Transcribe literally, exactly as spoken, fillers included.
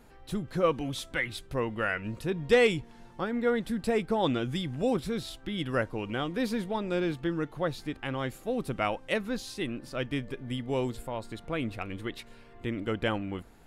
to Kerbal Space Program. Today, I'm going to take on the water speed record. Now, this is one that has been requested and I've thought about ever since I did the world's fastest plane challenge, which didn't go down with